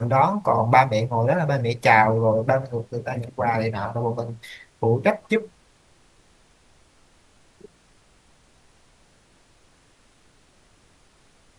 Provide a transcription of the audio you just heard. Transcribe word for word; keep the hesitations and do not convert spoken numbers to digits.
đó, còn ba mẹ ngồi đó là ba mẹ chào rồi ba người người ta nhận quà này nọ rồi bọn mình phụ trách giúp.